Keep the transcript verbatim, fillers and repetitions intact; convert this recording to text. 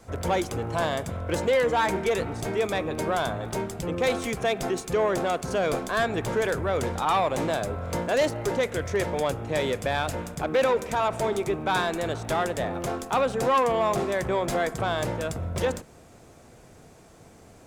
the place and the time, but as near as I can get it and still make it rhyme. In case you think this story's not so, I'm the critter that wrote it, I ought to know. Now this particular trip I want to tell you about, I bid old California goodbye and then I started out. I was rolling along there doing very fine till just